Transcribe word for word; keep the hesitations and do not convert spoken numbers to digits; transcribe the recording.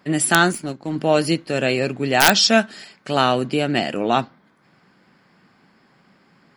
renesansnog kompozitora i orguljaša Claudia Merula.